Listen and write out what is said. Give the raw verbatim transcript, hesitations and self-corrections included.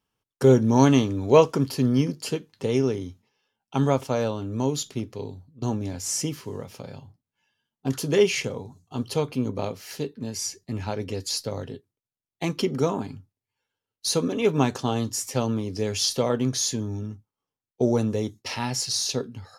Good morning. Welcome to New Tip Daily. I'm Raphael, and most people know me as Sifu Raphael. On today's show, I'm talking about fitness and how to get started and keep going. So many of my clients tell me they're starting soon or when they pass a certain